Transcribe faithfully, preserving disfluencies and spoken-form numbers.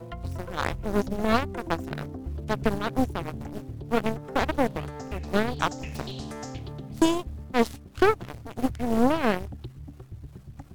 July, it was now Professor Doctor Martin Seligman with incredible risks of learning up to He was proven that you can learn